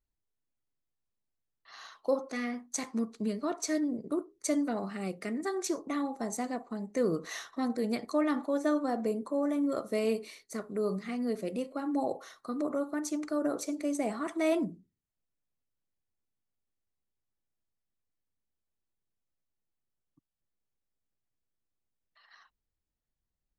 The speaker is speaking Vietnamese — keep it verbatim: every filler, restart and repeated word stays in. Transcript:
Cô ta chặt một miếng gót chân, đút chân vào hài, cắn răng chịu đau và ra gặp hoàng tử. Hoàng tử nhận cô làm cô dâu và bế cô lên ngựa về. Dọc đường hai người phải đi qua mộ, có một đôi con chim câu đậu trên cây rẻ hót lên.